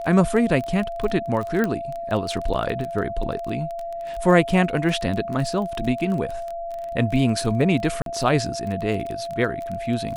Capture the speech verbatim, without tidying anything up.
"I'm afraid I can't put it more clearly," Alice replied, very politely, "for I can't understand it myself to begin with, and being so many different sizes in a day is very confusing."